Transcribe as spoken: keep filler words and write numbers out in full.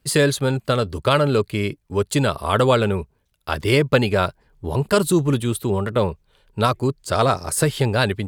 Sales men తన దుకాణంలోకి వచ్చిన ఆడవాళ్ళను అదే పనిగా వంకర చూపులు చూస్తూ ఉండటం నాకు చాలా అసహ్యంగా అనిపించింది.